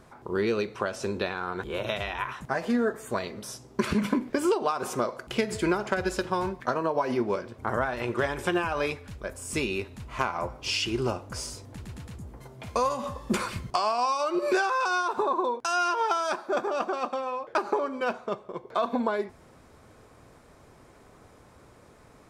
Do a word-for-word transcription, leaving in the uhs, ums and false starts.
Really pressing down. Yeah. I hear flames. This is a lot of smoke. Kids, do not try this at home. I don't know why you would. All right, and grand finale. Let's see how she looks. Oh, oh no! Oh, oh no! Oh my.